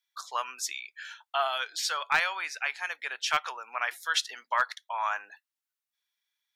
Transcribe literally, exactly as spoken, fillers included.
clumsy. Uh, so I always, I kind of get a chuckle, and when I first embarked on